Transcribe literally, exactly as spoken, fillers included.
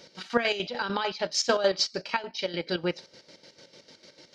afraid I might have soiled the couch a little with